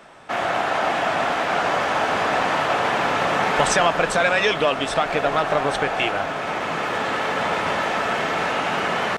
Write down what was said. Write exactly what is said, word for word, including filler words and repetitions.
Possiamo apprezzare meglio il gol visto anche da un'altra prospettiva.